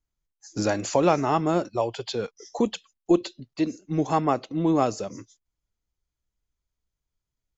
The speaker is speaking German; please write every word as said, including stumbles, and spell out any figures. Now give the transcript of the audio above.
Sein voller Name lautete Qutb ud-Din Muhammad Mu'azzam.